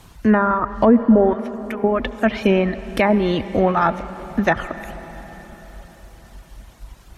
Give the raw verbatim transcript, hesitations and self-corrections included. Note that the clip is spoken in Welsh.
na oedd modd dod yr hen geni olaf ddechrau.